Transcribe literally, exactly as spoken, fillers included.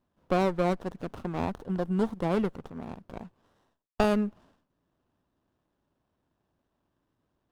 per werk wat ik heb gemaakt, om dat nog duidelijker te maken. En